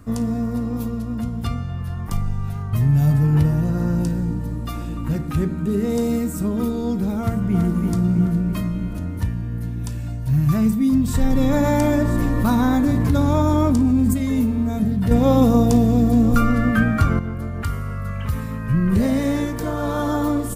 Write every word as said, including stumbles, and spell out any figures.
Now the love that kept this old heart beating has been shattered by the closing of the door.